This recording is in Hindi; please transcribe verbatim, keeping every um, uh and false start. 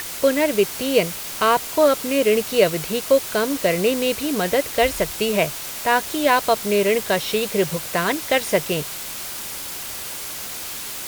पुनर्वित्तीयन आपको अपने ऋण की अवधि को कम करने में भी मदद कर सकती है, ताकि आप अपने ऋण का शीघ्र भुगतान कर सकें।